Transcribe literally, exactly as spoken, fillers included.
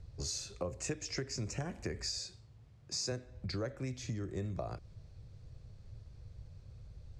of tips, tricks, and tactics sent directly to your inbox.